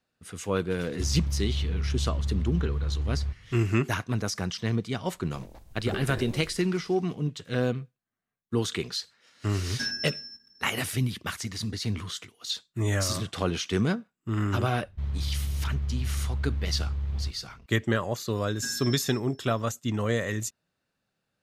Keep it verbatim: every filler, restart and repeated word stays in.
für Folge siebzig, äh, Schüsse aus dem Dunkel oder sowas, mhm. da hat man das ganz schnell mit ihr aufgenommen. Hat ihr einfach den Text hingeschoben und ähm, los ging's. Mhm. Äh, leider finde ich, macht sie das ein bisschen lustlos. Ja. Das ist eine tolle Stimme, mhm. aber ich fand die Focke besser, muss ich sagen. Geht mir auch so, weil es ist so ein bisschen unklar, was die neue Elsie